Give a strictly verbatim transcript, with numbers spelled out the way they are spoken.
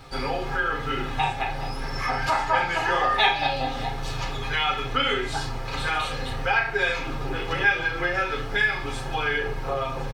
An old pair of boots in the yard. Now the boots. Now back then we had we had the Pam display. Uh,